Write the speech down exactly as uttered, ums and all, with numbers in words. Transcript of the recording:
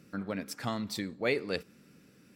when it's come to weightlifting.